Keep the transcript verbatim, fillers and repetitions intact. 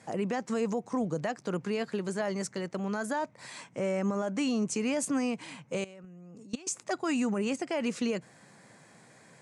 ребят твоего круга, да, которые приехали в Израиль несколько лет тому назад, э, молодые, интересные. Э, есть такой юмор, есть такая рефлексия?